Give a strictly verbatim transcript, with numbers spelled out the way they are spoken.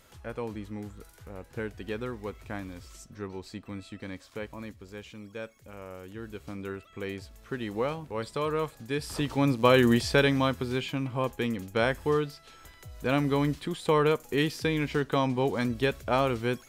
At all these moves uh, paired together, what kind of dribble sequence you can expect on a possession that uh, your defender plays pretty well. So I start off this sequence by resetting my position, hopping backwards. Then I'm going to start up a signature combo and get out of it